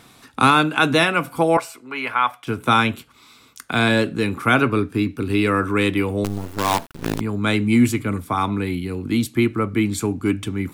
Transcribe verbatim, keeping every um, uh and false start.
And, and then, of course, we have to thank uh, the incredible people here at Radio Home of Rock. You know, my music and family, you know, these people have been so good to me